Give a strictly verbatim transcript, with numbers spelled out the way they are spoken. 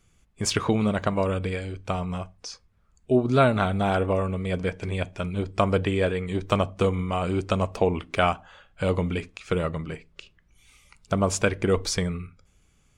instruktionerna kan vara det, utan att odla den här närvaron och medvetenheten utan värdering, utan att döma, utan att tolka ögonblick för ögonblick. Där man stärker upp sin